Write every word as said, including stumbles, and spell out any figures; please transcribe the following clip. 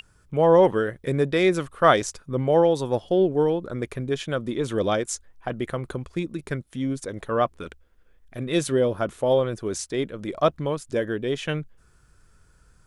Moreover, in the days of Christ, the morals of the whole world and the condition of the Israelites had become completely confused and corrupted, and Israel had fallen into a state of the utmost degradation